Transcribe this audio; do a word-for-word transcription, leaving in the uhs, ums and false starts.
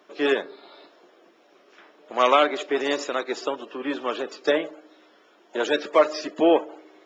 Porque uma larga experiência na questão do turismo a gente tem, e a gente participou